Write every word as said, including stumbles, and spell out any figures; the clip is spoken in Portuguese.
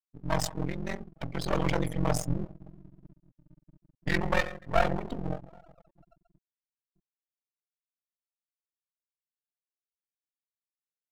masculino, né? A pessoa gosta de filme assim. Ele vai, vai muito bom.